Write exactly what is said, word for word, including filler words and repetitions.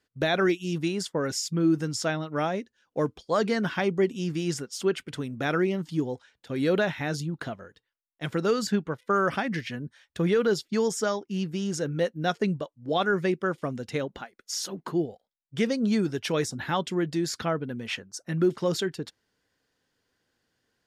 Battery E Vs for a smooth and silent ride? Or plug-in hybrid E Vs that switch between battery and fuel? Toyota has you covered. And for those who prefer hydrogen, Toyota's fuel cell E Vs emit nothing but water vapor from the tailpipe. It's so cool. Giving you the choice on how to reduce carbon emissions and move closer to